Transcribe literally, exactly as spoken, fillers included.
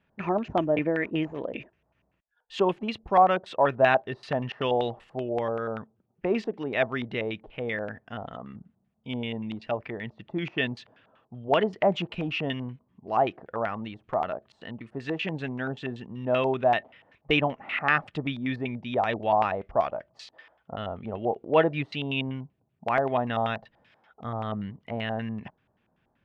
harm somebody very easily. So if these products are that essential for basically everyday care um, in these healthcare institutions, what is education like around these products? And do physicians and nurses know that they don't have to be using D I Y products? Um, you know, what what have you seen? Why or why not? Um, and